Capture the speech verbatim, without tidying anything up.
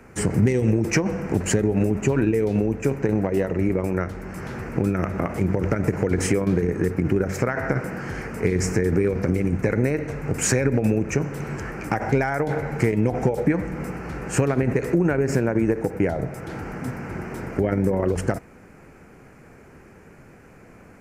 Veo mucho, observo mucho, leo mucho, tengo allá arriba una, una importante colección de, de pintura abstracta, este, veo también internet, observo mucho, aclaro que no copio, solamente una vez en la vida he copiado, cuando a los